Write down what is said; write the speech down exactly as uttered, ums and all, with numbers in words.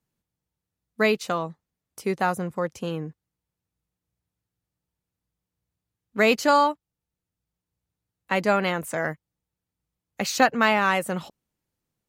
Rachel, two thousand fourteen. Rachel? I don't answer. I shut my eyes and hold